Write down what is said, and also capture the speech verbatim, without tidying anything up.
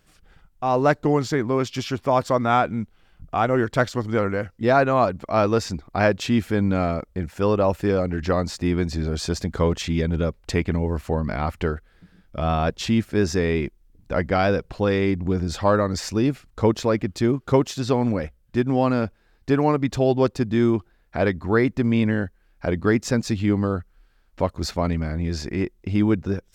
uh, let go in Saint Louis. Just your thoughts on that. And I know you were texting with me the other day. Yeah, I know. Uh, listen, I had Chief in uh, in Philadelphia under John Stevens. He was our assistant coach. He ended up taking over for him after. Uh, Chief is a a guy that played with his heart on his sleeve. Coached like it too. Coached his own way. Didn't want to didn't want to be told what to do. Had a great demeanor. Had a great sense of humor. Fuck was funny, man. He was he, he would